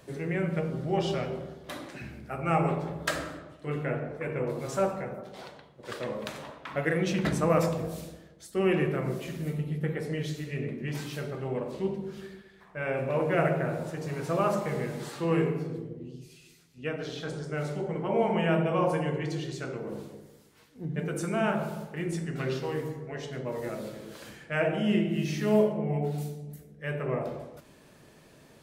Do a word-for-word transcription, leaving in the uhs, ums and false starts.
Инструмента у Боша одна вот только эта вот насадка, вот эта вот, ограничитель салазки, стоили там чуть ли не каких-то космических денег, двести с чем-то долларов. Тут э, болгарка с этими салазками стоит, я даже сейчас не знаю сколько, но, по-моему, я отдавал за нее двести шестьдесят долларов. Это цена, в принципе, большой, мощной болгарки. Э, и еще у этого